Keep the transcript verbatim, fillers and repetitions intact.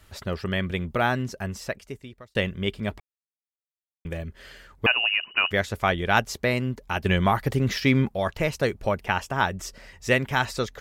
Listeners remembering brands and sixty-three percent making up them. Diversify your ad spend, add a new marketing stream, or test out podcast ads, Zencastr's